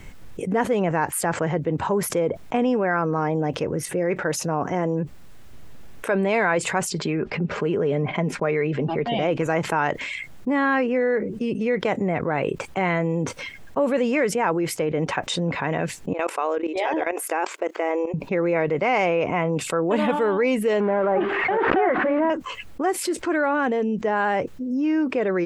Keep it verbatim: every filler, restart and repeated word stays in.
nothing of that stuff had been posted anywhere online. Like, it was very personal. And from there, I trusted you completely, and hence why you're even here okay. today, because I thought, no, you're you're getting it right. And over the years, yeah, we've stayed in touch and kind of, you know, followed each yeah. other and stuff. But then here we are today. And for whatever oh. reason, they're like, here, Karina, let's just put her on and uh, you get a read